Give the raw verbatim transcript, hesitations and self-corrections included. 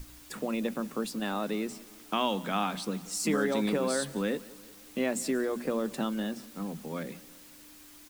twenty different personalities. Oh gosh, like serial killer. Split? Yeah, serial killer Tumnus. Oh boy.